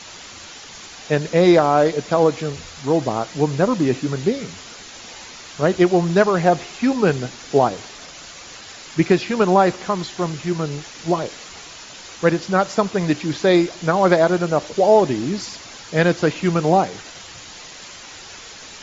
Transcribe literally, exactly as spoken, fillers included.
An A I, intelligent robot, will never be a human being. Right? It will never have human life. Because human life comes from human life. Right? It's not something that you say, now I've added enough qualities, and it's a human life.